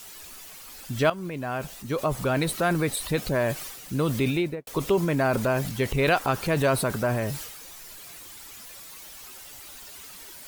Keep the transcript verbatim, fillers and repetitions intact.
ਜਮ ਮੀਨਾਰ, ਜੋ ਅਫ਼ਗ਼ਾਨਿਸਤਾਨ ਵਿੱਚ ਸਥਿਤ ਹੈ, ਨੂੰ ਦਿੱਲੀ ਦੇ ਕੁਤੁਬ ਮੀਨਾਰ ਦਾ ਜਠੇਰਾ ਆਖਿਆ ਜਾ ਸਕਦਾ ਹੈ।